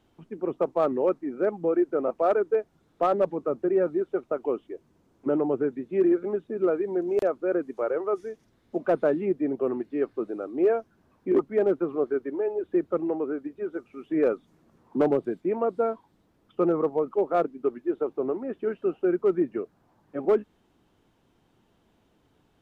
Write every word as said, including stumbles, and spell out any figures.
αυτή προς τα πάνω, ότι δεν μπορείτε να πάρετε πάνω από τα τρία δισεκατομμύρια επτακόσια. Με νομοθετική ρύθμιση, δηλαδή με μια αφαίρετη παρέμβαση που καταλύει την οικονομική αυτοδυναμία, η οποία είναι θεσμοθετημένη σε υπερνομοθετικής εξουσίας νομοθετήματα, στον Ευρωπαϊκό Χάρτη Τοπικής Αυτονομίας και όχι στο εσωτερικό δίκαιο. Εγώ